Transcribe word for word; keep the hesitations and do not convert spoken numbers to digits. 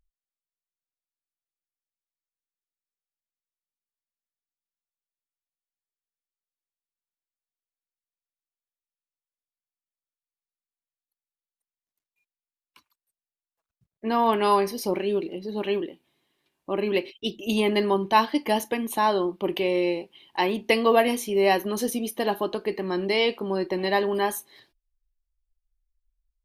No, no, eso es horrible, eso es horrible. Horrible. Y, y en el montaje, ¿qué has pensado? Porque ahí tengo varias ideas. No sé si viste la foto que te mandé, como de tener algunas